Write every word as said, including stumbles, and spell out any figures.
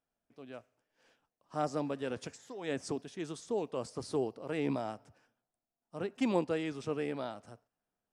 hogy a házamba gyere, csak szólj egy szót, és Jézus szólta azt a szót, a rémát. A ré... Ki mondta Jézus a rémát? Hát